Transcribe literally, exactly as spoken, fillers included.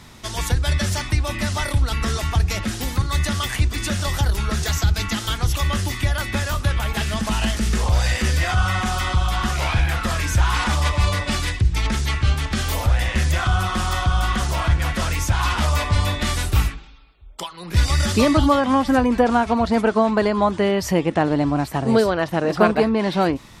Somos el verde desactivo que va rulando en los parques. Unos nos llaman hippies y otros garrulos. Ya sabes, llámanos como tú quieras, pero de bailar no pares. Bohemio, bohemio autorizado. Bohemio, bohemio autorizado. Con un ritmo... Tiempos modernos en la linterna, como siempre, con Belén Montes. ¿Qué tal, Belén? Buenas tardes. Muy buenas tardes, ¿Con Marta. quién vienes hoy?